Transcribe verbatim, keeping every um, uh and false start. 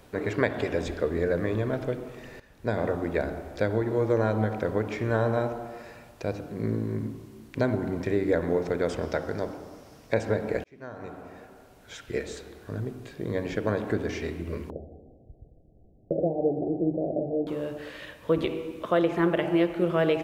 És megkérdezik a véleményemet, hogy ne haragudjál, te hogy oldanád meg, te hogy csinálnád. Tehát mm, nem úgy, mint régen volt, hogy azt mondták, hogy na, ezt meg kell csinálni, és kész. Hanem itt igenis van egy közösségi munka. Rádöbbentünk arra, hogy, hogy hajléktalan emberek nélkül hajléktalan